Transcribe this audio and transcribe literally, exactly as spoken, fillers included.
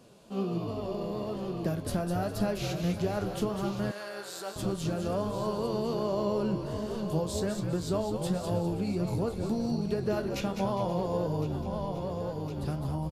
در طلعتش نگر تو همه عزت و جلال، قاسم به ذات عالی خود بوده در کمال. تنها